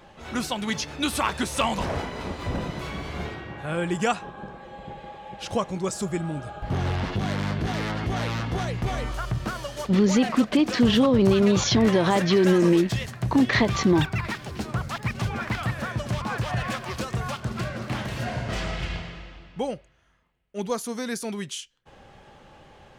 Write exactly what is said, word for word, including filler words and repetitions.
Le sandwich ne sera que cendre. Euh, les gars, je crois qu'on doit sauver le monde. Vous écoutez toujours une émission de radio nommée Concrètement. Bon, on doit sauver les sandwichs.